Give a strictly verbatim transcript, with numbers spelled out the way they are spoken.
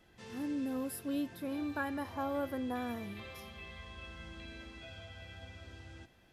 And no sweet dream by the hell of a night.